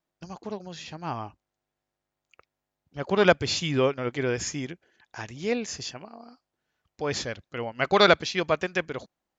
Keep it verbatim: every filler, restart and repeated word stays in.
No me acuerdo cómo se llamaba. Me acuerdo el apellido, no lo quiero decir. ¿Ariel se llamaba? Puede ser, pero bueno, me acuerdo el apellido patente, pero